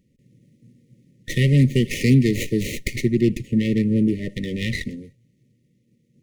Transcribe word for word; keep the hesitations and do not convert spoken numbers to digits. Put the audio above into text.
Traveling for exchanges has contributed to promoting Lindy Hop International.